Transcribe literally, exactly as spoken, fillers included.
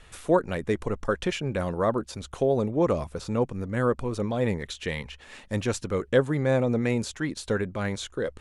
Fortnite, they put a partition down Robertson's coal and wood office and opened the Mariposa Mining Exchange, and just about every man on the main street started buying scrip.